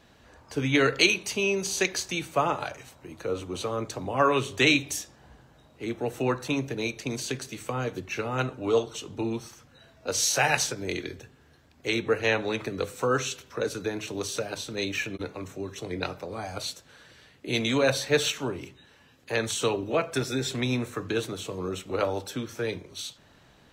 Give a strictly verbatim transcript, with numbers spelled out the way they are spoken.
to the year eighteen sixty-five, because it was on tomorrow's date, April fourteenth in eighteen sixty-five, that John Wilkes Booth assassinated Abraham Lincoln, the first presidential assassination, unfortunately not the last, in U S history. And so what does this mean for business owners? Well, two things.